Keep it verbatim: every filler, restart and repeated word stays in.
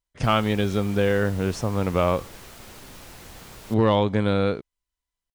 communism there. There's something about we're all gonna